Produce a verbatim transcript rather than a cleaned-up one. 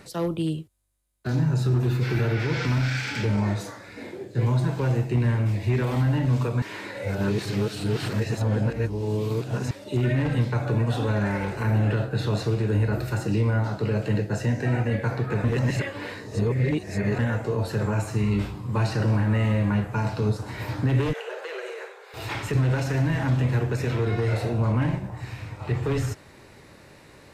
Saudi. Karena hasil foto dari Botma, demos, demosnya kualitinan hirawanannya nungkap bisa sampai nanti ini impacto menos va a mirar pessoas saúde da Hirato facilima a toda atender paciente e impacto que se obri se vê a to observar se baixa rumah ne mai partos ne bela bela ya se mai baixa ne am tem caro pasir luar biasa umamai depois